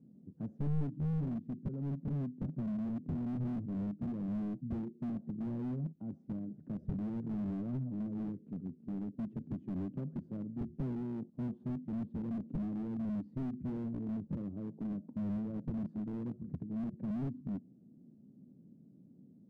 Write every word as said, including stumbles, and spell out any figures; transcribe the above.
Hacemos un municipio de la Montañita, también tenemos el mejoramiento de material hacia el caserío de Renovada, una vía que requiere mucha atención. A pesar de todo, José, que no sea la maquinaria del municipio, hemos trabajado con la comunidad de San Isidro porque tengo un mecanismo